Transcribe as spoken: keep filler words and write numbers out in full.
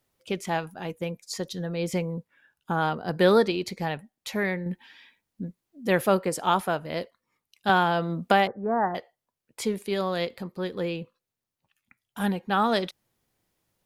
kids have, I think, such an amazing um, ability to kind of turn their focus off of it. Um, but yet to feel it completely unacknowledged.